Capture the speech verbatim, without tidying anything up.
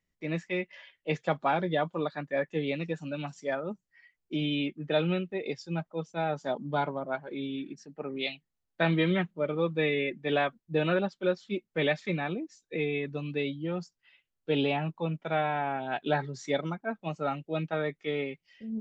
tienes que escapar ya por la cantidad que viene, que son demasiados. Y literalmente es una cosa, o sea, bárbara y, y súper bien. También me acuerdo de, de, la, de una de las peleas, fi- peleas finales, eh, donde ellos pelean contra las luciérnagas, cuando se dan cuenta de que